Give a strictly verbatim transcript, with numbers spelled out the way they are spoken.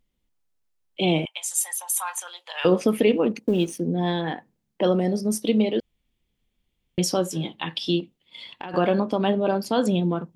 É, essa sensação de solidão. Eu sofri muito com isso, na pelo menos nos primeiros sozinha. Aqui, agora eu não tô mais morando sozinha, eu moro